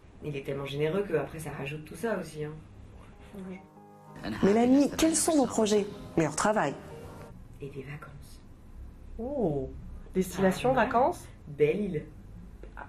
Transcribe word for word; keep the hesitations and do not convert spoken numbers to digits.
Il est tellement généreux qu'après ça rajoute tout ça aussi. Hein. Mélanie, quels sont vos projets? Meilleur travail. Et des vacances. Oh, destination, ah, vacances? Belle île.